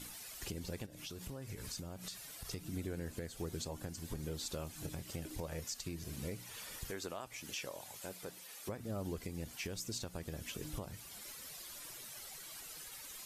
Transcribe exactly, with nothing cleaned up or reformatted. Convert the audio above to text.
games I can actually play here. It's not taking me to an interface where there's all kinds of Windows stuff that I can't play. It's teasing me. There's an option to show all of that, but right now I'm looking at just the stuff I can actually play.